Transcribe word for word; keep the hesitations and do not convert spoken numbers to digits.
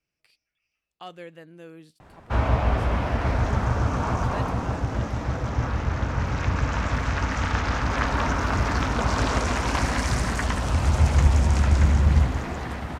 other than those couple of